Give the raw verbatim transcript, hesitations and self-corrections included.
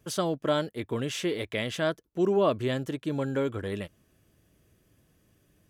वर्सां उपरांत एकुणीसशें एक्यायशांत पूर्व अभियांत्रिकी मंडळ घडयलें.